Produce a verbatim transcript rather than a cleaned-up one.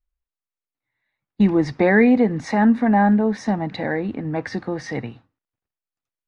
He was buried in San Fernando Cemetery in Mexico City.